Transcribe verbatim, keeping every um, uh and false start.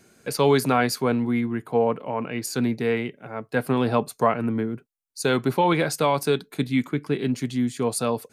It's always nice when we record on a sunny day, uh, definitely helps brighten the mood. So before we get started, could you quickly introduce yourself